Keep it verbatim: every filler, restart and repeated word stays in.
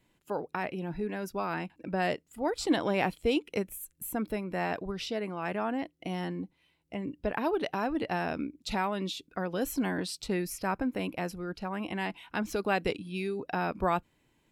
for, you know, who knows why. But fortunately, I think it's something that we're shedding light on it. And, and, but I would, I would um, challenge our listeners to stop and think as we were telling. And I, I'm so glad that you uh, brought